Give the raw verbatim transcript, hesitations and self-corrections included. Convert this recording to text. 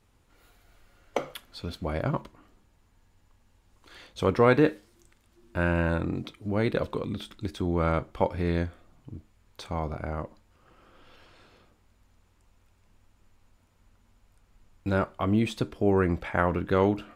So let's weigh it up. So I dried it and weighed it. I've got a little, little uh, pot here. I'll tar that out. Now I'm used to pouring powdered gold